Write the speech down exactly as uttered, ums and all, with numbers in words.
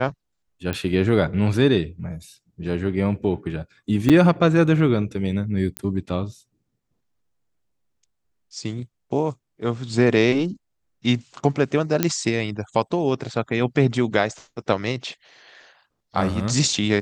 Já cheguei a jogar. Não zerei, mas já joguei um pouco já. E vi a rapaziada jogando também, né? No YouTube e tal. Sim, pô, eu zerei e completei uma D L C ainda. Faltou outra, só que aí eu perdi o gás totalmente. Aí Aham. desisti.